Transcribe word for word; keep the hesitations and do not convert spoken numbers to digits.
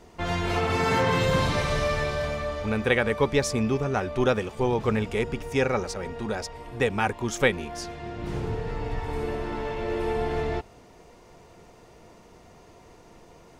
Una entrega de copias sin duda a la altura del juego con el que Epic cierra las aventuras de Marcus Phoenix.